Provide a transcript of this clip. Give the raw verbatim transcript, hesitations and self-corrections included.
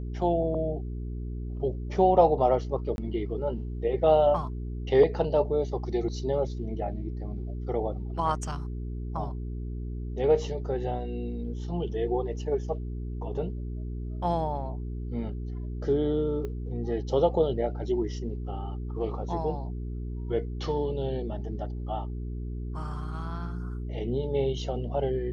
목표, 목표라고 말할 수밖에 없는 게 이거는 내가 어, 계획한다고 해서 그대로 진행할 수 있는 게 아니기 때문에 목표라고 하는 건데, 맞아. 어, 어, 내가 지금까지 한 스물네 권의 책을 썼거든? 어, 음, 그, 이제 저작권을 내가 가지고 있으니까 그걸 가지고 어, 웹툰을 만든다든가 아, 애니메이션화를